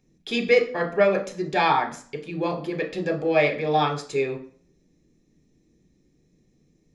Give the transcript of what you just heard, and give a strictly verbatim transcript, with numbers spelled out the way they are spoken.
Keep it or throw it to the dogs if you won't give it to the boy it belongs to.